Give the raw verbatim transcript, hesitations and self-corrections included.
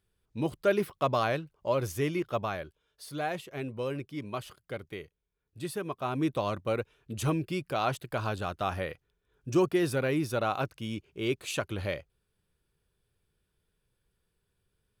مختلف قبائل اور ذیلی قبائل سلیش اینڈ برن کی مشق کرتے، جسے مقامی طور پر جھمکی کاشت کہا جاتا ہے، جو کہ زرعی زراعت کی ایک شکل ہے۔